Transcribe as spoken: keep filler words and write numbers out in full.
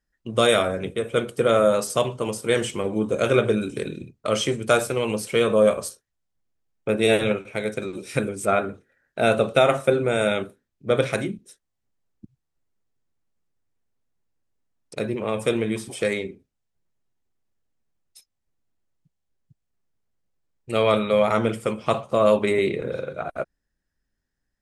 ضايعة يعني. في أفلام كتيرة صامتة مصرية مش موجودة، أغلب ال- ال- الأرشيف بتاع السينما المصرية ضايع أصلا. فدي يعني من الحاجات ال- اللي بتزعلني. آه طب تعرف فيلم آه، باب الحديد؟ قديم، اه، فيلم ليوسف شاهين. هو اللي هو عامل في محطة وبي...